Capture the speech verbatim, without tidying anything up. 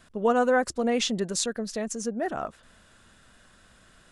But what other explanation did the circumstances admit of?